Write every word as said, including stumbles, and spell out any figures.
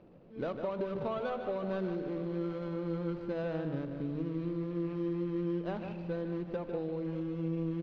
لقد خلقنا الإنسان في أحسن تقويم